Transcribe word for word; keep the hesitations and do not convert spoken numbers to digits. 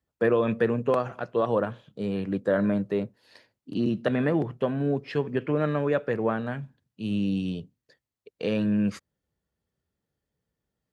pero en Perú en todas, a todas horas, eh, literalmente. Y también me gustó mucho, yo tuve una novia peruana y en